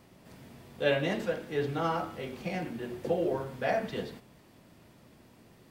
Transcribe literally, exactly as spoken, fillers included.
that an infant is not a candidate for baptism.